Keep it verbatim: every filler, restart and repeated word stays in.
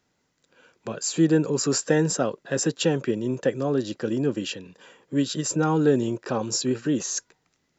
but Sweden also stands out as a champion in technological innovation which it's now learning comes with risks